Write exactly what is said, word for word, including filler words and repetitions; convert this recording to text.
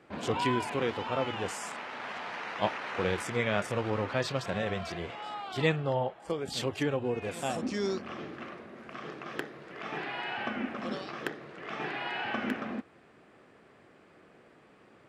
初球ストレート空振りです。あ、これ柘植がそのボールを返しましたね、ベンチに。記念の初球のボールです。初球。